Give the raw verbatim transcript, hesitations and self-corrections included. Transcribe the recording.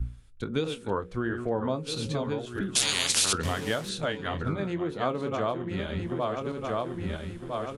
Did this for three or four months until his feet hurt him, I guess. And then he was out of a job again. He was out of a job again.